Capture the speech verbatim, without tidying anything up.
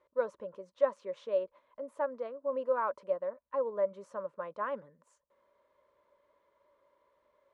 Rose pink is just your shade, and someday, when we go out together, I will lend you some of my diamonds."